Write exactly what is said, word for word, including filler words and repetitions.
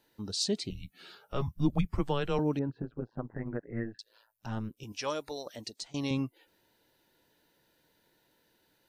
the city, um, that we provide our audiences with something that is um, enjoyable, entertaining,